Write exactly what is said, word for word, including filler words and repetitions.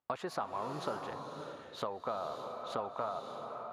अशें सांबाळून चलचें. सवका सवका